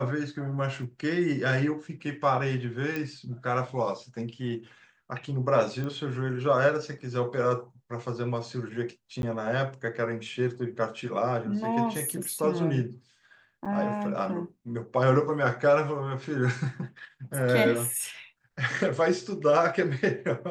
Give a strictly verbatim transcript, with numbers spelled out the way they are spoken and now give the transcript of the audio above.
vez que eu me machuquei, aí eu fiquei, parei de vez, o cara falou, ó, você tem que, aqui no Brasil, seu joelho já era, se você quiser operar para fazer uma cirurgia que tinha na época, que era enxerto de cartilagem, não sei o que, tinha que ir para os Estados Unidos. Aí eu falei, ah, meu, meu pai olhou para minha cara e falou, meu filho, é, vai estudar que é melhor.